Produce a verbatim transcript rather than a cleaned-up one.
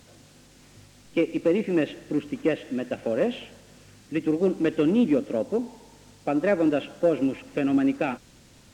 Και οι περίφημες προυστικές μεταφορές λειτουργούν με τον ίδιο τρόπο, παντρεύοντας κόσμους φαινομενικά